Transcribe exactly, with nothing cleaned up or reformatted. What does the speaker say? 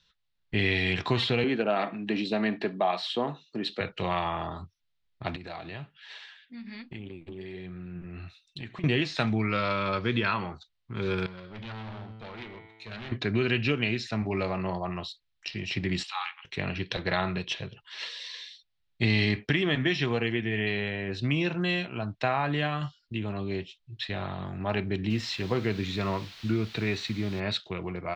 E il costo della vita era decisamente basso rispetto a- all'Italia. Mhm. E, e- e quindi a Istanbul eh, vediamo, eh, vediamo un po'. Io, chiaramente due o tre giorni a Istanbul vanno, vanno- ci, ci devi stare perché è una città grande, eccetera. E prima invece vorrei vedere Smirne, l'Antalya, dicono che sia un mare bellissimo, poi credo ci siano due o tre siti UNESCO da quelle parti.